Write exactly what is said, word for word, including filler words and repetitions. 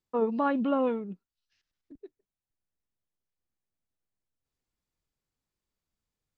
Oh, mind blown.